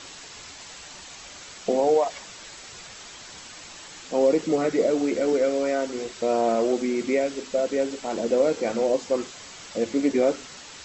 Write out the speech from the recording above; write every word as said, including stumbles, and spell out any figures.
وهو هو رتمه هادي قوي قوي قوي يعني. فهو بي- بيعزف بقى بيعزف على الادوات يعني. هو اصلا في فيديوهات